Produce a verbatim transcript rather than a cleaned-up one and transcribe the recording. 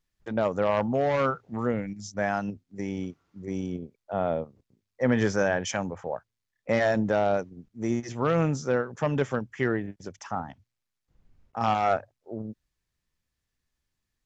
to know there are more runes than the the uh, images that I had shown before, and uh, these runes, they're from different periods of time. Uh,